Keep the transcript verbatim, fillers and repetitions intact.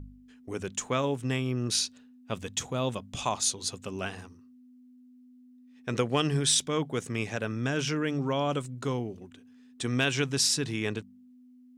were the twelve names of the twelve apostles of the Lamb. And the one who spoke with me had a measuring rod of gold to measure the city and its